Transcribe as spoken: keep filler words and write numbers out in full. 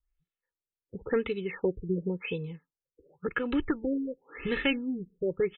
В чем ты видишь свое предназначение? Вот как будто бы находиться, то есть